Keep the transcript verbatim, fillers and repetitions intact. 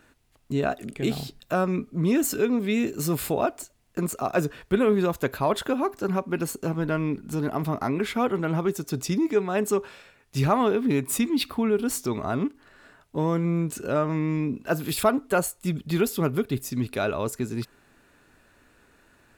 Ja, genau. ich, ähm, mir ist irgendwie sofort ins, also bin irgendwie so auf der Couch gehockt und hab mir das, hab mir dann so den Anfang angeschaut und dann habe ich so zu Tini gemeint, so, die haben aber irgendwie eine ziemlich coole Rüstung an. Und, ähm, also ich fand, dass die, die Rüstung hat wirklich ziemlich geil ausgesehen. Ich